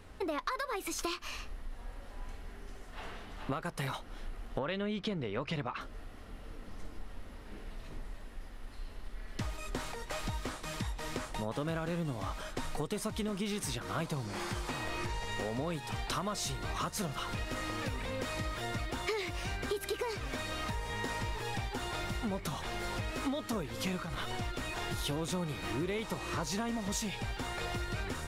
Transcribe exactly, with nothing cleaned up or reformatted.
でアドバイスして。分かったよ。俺の意見でよければ。求められるのは小手先の技術じゃないと思う。思いと魂の発露だ。うん、樹くん。もっともっといけるかな。表情に憂いと恥じらいも欲しい。